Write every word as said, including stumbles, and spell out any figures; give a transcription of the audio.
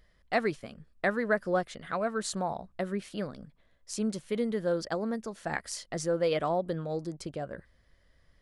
Everything, every recollection, however small, every feeling, seemed to fit into those elemental facts as though they had all been molded together.